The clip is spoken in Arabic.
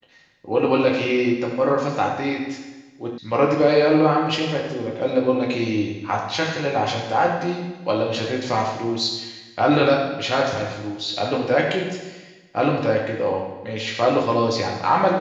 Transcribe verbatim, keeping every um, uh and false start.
بقول له بقول لك ايه، انت المره اللي فاتت عديت، والمره دي بقى إيه؟ قال له يا عم مش هينفع اديهولك. قال له بقول لك ايه، هتشخلل عشان تعدي ولا مش هتدفع فلوس؟ قال له لا مش هدفع الفلوس. قال له متاكد؟ قال له متاكد اه ماشي. فقال له خلاص يعني. عمل